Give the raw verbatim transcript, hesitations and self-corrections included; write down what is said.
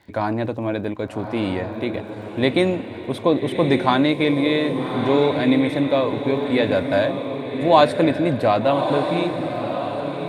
कहानियाँ तो तुम्हारे दिल को छूती ही है, ठीक है। लेकिन उसको उसको दिखाने के लिए जो एनिमेशन का उपयोग किया जाता है, वो आजकल इतनी ज़्यादा मतलब कि